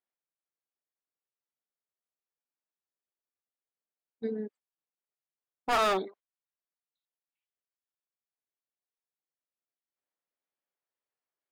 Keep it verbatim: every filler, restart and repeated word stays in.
Hmm. Heeh.